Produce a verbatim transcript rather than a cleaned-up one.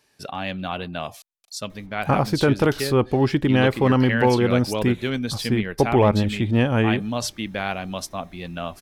I am not enough. Something bad happens to you as a kid. Asi ten trh s použitými iPhonami bol jeden z tých asi populárnejších, nie? Aj I must be bad, I must not be enough.